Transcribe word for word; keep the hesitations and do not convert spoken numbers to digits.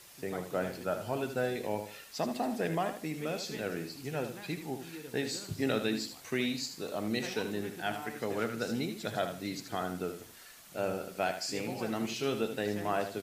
thing of going to that holiday, or sometimes they might be mercenaries. You know, people, there's, you know, these priests, a mission in Africa or whatever that need to have these kind of uh, vaccines, and I'm sure that they might have